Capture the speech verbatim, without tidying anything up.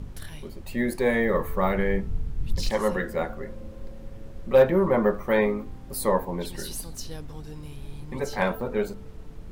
Was it Tuesday or Friday? I can't remember exactly. But I do remember praying the Sorrowful Mysteries. In the pamphlet, there's a